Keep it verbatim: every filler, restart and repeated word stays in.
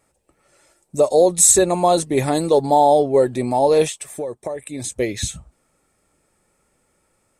The old cinemas behind the mall were demolished for parking space.